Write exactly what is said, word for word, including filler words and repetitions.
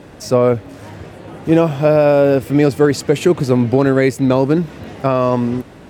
So, you know, uh, for me it was very special because I'm born and raised in Melbourne. Um,